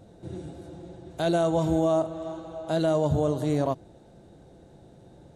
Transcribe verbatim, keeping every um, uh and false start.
ألا وهو ألا وهو الغيرة.